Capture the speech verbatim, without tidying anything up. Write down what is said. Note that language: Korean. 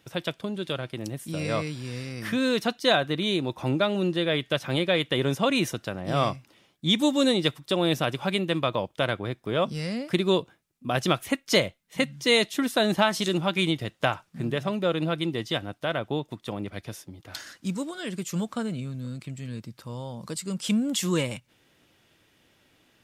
살짝 톤 조절하기는 했어요. 예, 예. 그 첫째 아들이 뭐 건강 문제가 있다, 장애가 있다 이런 설이 있었잖아요. 예. 이 부분은 이제 국정원에서 아직 확인된 바가 없다라고 했고요. 예. 그리고 마지막 셋째, 셋째 출산 사실은 확인이 됐다. 근데 성별은 확인되지 않았다라고 국정원이 밝혔습니다. 이 부분을 이렇게 주목하는 이유는 김준일 에디터, 그러니까 지금 김주애